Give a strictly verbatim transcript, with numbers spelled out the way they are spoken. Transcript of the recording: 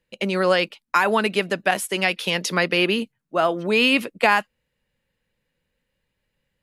and you were like, I want to give the best thing I can to my baby. Well, we've got